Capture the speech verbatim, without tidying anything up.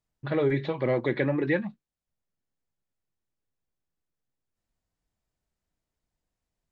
Nunca lo he visto, pero ¿qué, qué nombre tiene?